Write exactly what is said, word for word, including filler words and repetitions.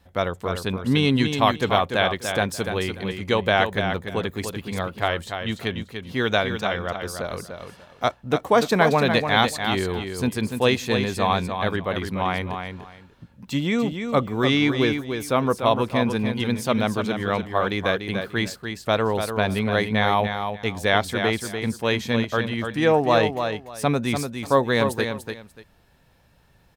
Better Person. Better person. Me and you Me talked and you about talked that about extensively, extensively, and if you go back in the Politically, politically Speaking archives, archives, you could, you could hear that hear entire, entire episode. episode. Uh, the, uh, question the question I wanted, I wanted to, ask to ask you, you since inflation, inflation is on, is on everybody's, everybody's mind, mind, do you, do you agree, agree with, with some Republicans, Republicans and, and even some members of your own party that increased federal, federal spending right now, now exacerbates, exacerbates inflation, inflation, or do you, or feel, do you feel like, like some of these, some of these programs, programs that... that